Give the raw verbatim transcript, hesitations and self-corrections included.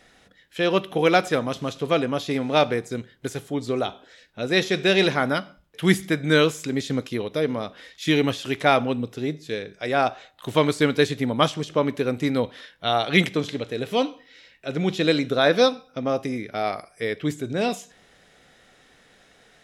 אפשר לראות קורלציה ממש ממש טובה למה שהיא אמרה בעצם בספרות זולה. אז יש את דריל הנה, Twisted Nurse, למי שמכיר אותה, עם השיר עם השריקה המאוד מטריד, שהיה תקופה מסוימת שהייתי ממש מושפע מטרנטינו, הרינגטון שלי בטלפון. הדמות של אלי דרייבר, אמרתי, ה-Twisted Nurse.